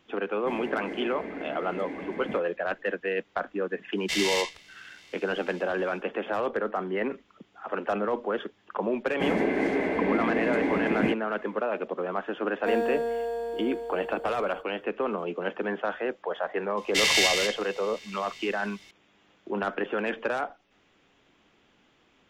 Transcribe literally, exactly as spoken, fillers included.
sobre todo muy tranquilo, eh, hablando, por supuesto, del carácter de partido definitivo eh, que nos enfrentará el Levante este sábado, pero también afrontándolo pues como un premio, como una manera de poner la guinda a una temporada que por lo demás es sobresaliente, y con estas palabras, con este tono y con este mensaje, pues haciendo que los jugadores sobre todo no adquieran una presión extra